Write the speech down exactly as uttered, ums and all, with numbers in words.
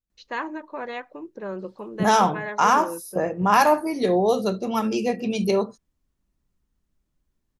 Estar na Coreia comprando, como deve ser Não, ah, maravilhoso. é maravilhoso. Eu tenho uma amiga que me deu